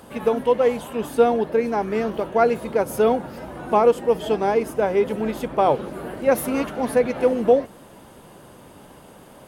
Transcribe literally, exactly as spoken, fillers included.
que dão toda a instrução, o treinamento, a qualificação para os profissionais da rede municipal. E assim a gente consegue ter um bom